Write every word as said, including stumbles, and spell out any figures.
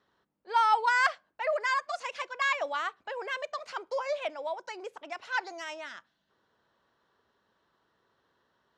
รอวะเป็นหัวหน้าแล้วต้องใช้ใครก็ได้เหรอวะเป็นหัวหน้าไม่ต้องทำตัวให้เห็นเหรอวะว่าตัวเองมีศักยภาพยังไงอะ